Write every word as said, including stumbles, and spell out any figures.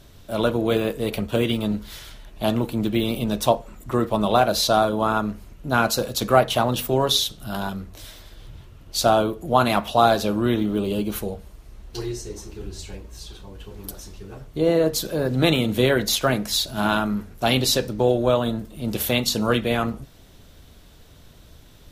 a level where they're competing and, and looking to be in the top group on the ladder. So, um, no, it's a, it's a great challenge for us. Um, so, one our players are really, really eager for. What do you see St Kilda's strengths, just while we're talking about St Kilda? Yeah, it's uh, many and varied strengths. Um, they intercept the ball well in, in defence and rebound.